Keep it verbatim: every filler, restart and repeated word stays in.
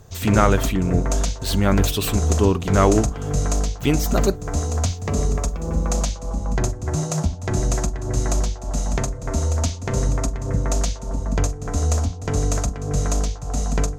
w finale filmu zmiany w stosunku do oryginału, więc nawet